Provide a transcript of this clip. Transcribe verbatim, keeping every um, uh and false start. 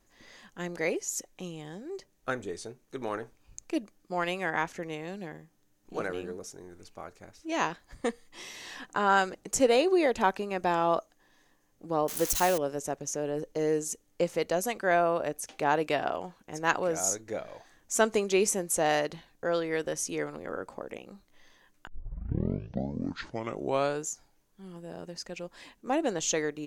I'm Grace, and... I'm Jason. Good morning. Good morning or afternoon or whenever evening. You're listening to this podcast. Yeah. um, today we are talking about, well, the title of this episode is, is If It Doesn't Grow, It's Gotta Go. And it's that was gotta go. Something Jason said earlier this year when we were recording. Which one it was? Oh, the other schedule. It might have been the sugar